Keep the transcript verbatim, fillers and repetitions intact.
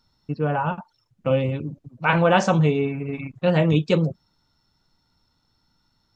đi qua đó rồi băng qua đó xong thì có thể nghỉ chân một